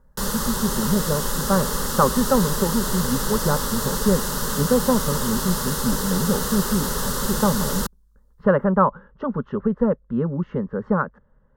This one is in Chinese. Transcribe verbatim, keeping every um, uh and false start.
实际自主目标失败，导致少农收入低于国家贫穷线，严重造成民生群体没有救济，还是少农。下来看到，政府只会在别无选择下